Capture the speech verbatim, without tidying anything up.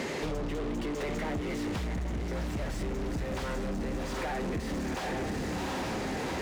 Como yo vi que te calles, gracias a mis hermanos de las calles.